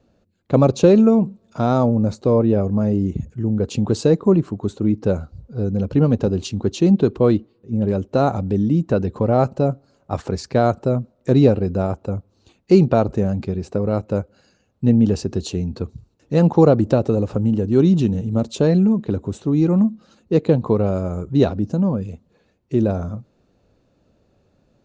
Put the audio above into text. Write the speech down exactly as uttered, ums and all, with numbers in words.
Camarcello ha una storia ormai lunga cinque secoli, fu costruita, ehm, nella prima metà del Cinquecento e poi in realtà abbellita, decorata, affrescata, riarredata e in parte anche restaurata nel millesettecento. È ancora abitata dalla famiglia di origine, i Marcello, che la costruirono e che ancora vi abitano e e la